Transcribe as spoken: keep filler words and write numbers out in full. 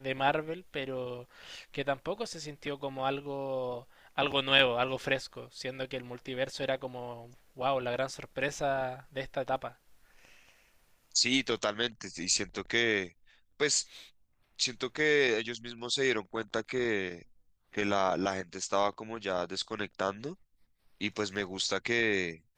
de Marvel, pero que tampoco se sintió como algo algo nuevo, algo fresco, siendo que el multiverso era como, wow, la gran sorpresa de esta etapa. Sí, totalmente. Y siento que, pues, siento que ellos mismos se dieron cuenta que, que la, la gente estaba como ya desconectando y pues me gusta que,